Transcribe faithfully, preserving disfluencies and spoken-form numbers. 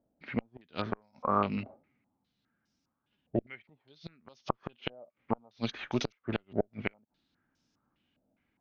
wie man sieht. Also, ähm, ich möchte nicht wissen, was passiert wäre, wenn das ein richtig guter Spieler gewesen wäre.